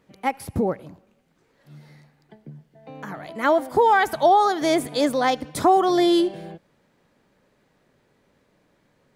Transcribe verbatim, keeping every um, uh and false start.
exporting. All right, now of course, all of this is like totally